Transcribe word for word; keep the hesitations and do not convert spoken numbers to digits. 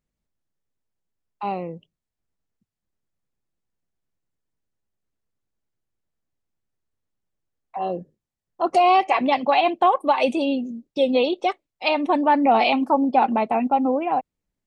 Ừ. Ừ. Ok, cảm nhận của em tốt vậy thì chị nghĩ chắc em phân vân rồi, em không chọn bài toán có núi rồi.